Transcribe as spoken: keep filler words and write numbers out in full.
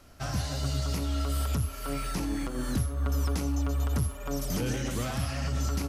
Let it ride.